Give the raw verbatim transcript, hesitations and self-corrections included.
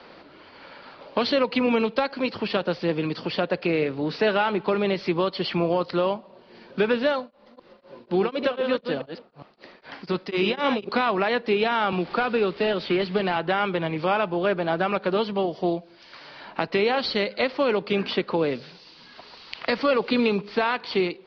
או שאלוקים הוא מנותק מתחושת הסבל, מתחושת הכאב, הוא עושה רע מכל מיני סיבות ששמורות לו, ובזהו. והוא לא מתערב יותר. זאת תהייה עמוקה, אולי התהייה העמוקה ביותר שיש בין האדם, בין הנברא לבורא, בין האדם לקדוש ברוך הוא, התהייה שאיפה אלוקים כשכואב? איפה אלוקים נמצא